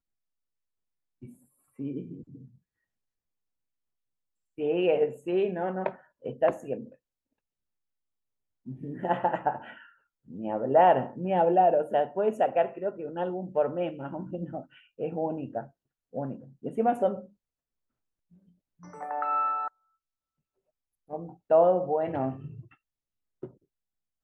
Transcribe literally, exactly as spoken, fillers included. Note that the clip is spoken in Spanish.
Sí, sigue, sí, no, no, está siempre. Ni hablar, ni hablar, o sea, puede sacar creo que un álbum por mes, más o menos, es única, única. Y encima son, son todos buenos.